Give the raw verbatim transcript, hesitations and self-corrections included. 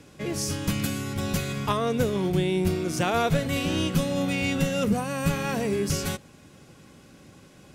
On the wings of an eagle we will rise.